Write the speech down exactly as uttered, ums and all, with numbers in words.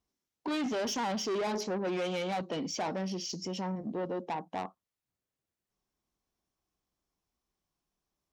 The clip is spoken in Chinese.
规则上是要求和原言要等效，但是实际上很多都达不到。